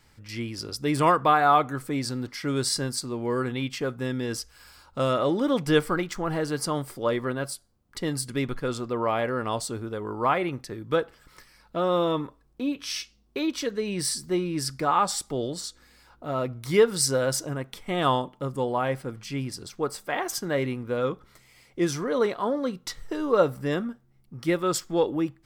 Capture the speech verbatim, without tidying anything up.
Jesus. These aren't biographies in the truest sense of the word, and each of them is uh, a little different. Each one has its own flavor, and that tends to be because of the writer and also who they were writing to. But um, each each of these these Gospels uh, gives us an account of the life of Jesus. What's fascinating, though, is really only two of them give us what we